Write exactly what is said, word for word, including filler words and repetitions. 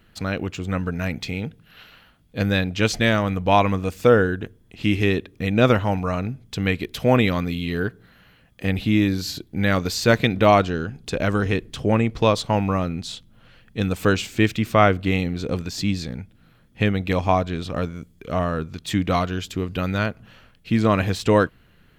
night, which was number nineteen. And then just now in the bottom of the third, he hit another home run to make it twenty on the year. And he is now the second Dodger to ever hit twenty-plus home runs in the first fifty-five games of the season. Him and Gil Hodges are the, are the two Dodgers to have done that. He's on a historic